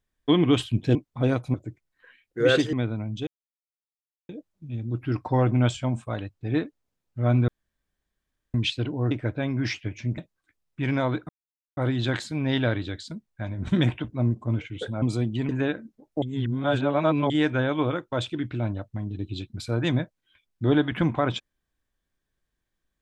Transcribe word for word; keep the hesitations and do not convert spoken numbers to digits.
Olur mu dostum? Sen hayatın artık işe Güvercin gitmeden önce e, bu tür koordinasyon faaliyetleri, randevu işleri orada hakikaten güçtü. Çünkü birini al- arayacaksın, neyle arayacaksın? Yani mektupla mı konuşursun? Aramıza girdiğinde o imajlanan noktaya dayalı olarak başka bir plan yapman gerekecek mesela değil mi? Böyle bütün